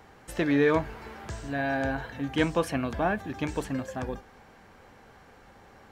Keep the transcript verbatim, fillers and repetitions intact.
Este video, la, el tiempo se nos va, el tiempo se nos agota.